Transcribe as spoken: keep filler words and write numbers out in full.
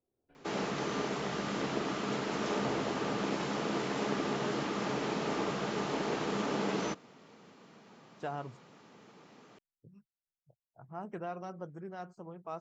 चार। हाँ, केदारनाथ बद्रीनाथ सब वहीं पास